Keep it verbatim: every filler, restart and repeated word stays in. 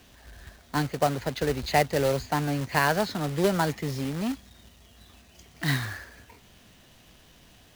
anche quando faccio le ricette loro stanno in casa. Sono due maltesini